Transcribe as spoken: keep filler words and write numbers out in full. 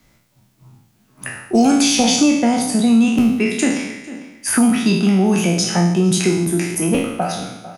Үүнд шашны байр суурийг нийгэмд бэхжүүлэх, сүм хийдийн үйл ажиллагаанд дэмжлэг үзүүлэх зэрэг болно.